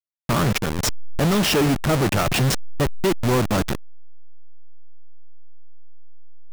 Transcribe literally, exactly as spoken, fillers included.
car insurance, and they'll show you coverage options that fit your budget.